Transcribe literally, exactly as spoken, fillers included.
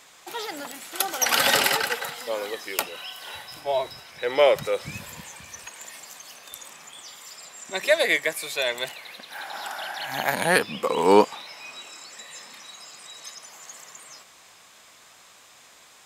Sto facendo sul fumo, ma no, non lo chiudo. Morto. È morto. Ma chiave che cazzo serve? Eh, boh.